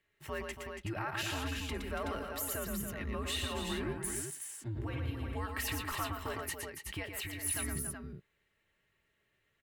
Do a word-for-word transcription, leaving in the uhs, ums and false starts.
Like, you actually develop some emotional roots when you work through conflict, get through some